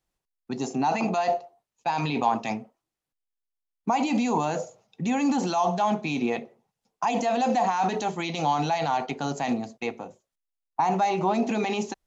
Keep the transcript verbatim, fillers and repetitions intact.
which is nothing but family bonding. My dear viewers, during this lockdown period, I developed the habit of reading online articles and newspapers. And while going through many